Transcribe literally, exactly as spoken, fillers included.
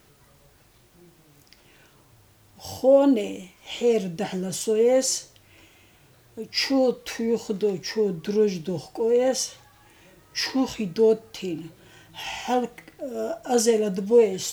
ხონე ჰერდაჰ ლასოეს ჩუ თუიხდო ჩუ დროჯდო ხკოეს ჩუხი დოთინ ჰალ აზელად ბოეს